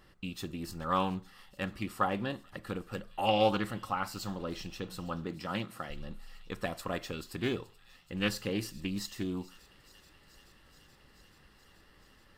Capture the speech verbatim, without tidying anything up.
each of these in their own M P fragment. I could have put all the different classes and relationships in one big giant fragment if that's what I chose to do. In this case, these two